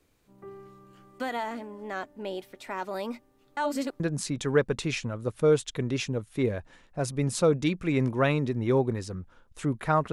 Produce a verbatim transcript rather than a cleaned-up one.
But I'm not made for traveling. The tendency to repetition of the first condition of fear has been so deeply ingrained in the organism through countless